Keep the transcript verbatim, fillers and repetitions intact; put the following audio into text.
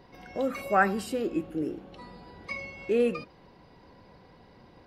और ख्वाहिशें इतनी, एक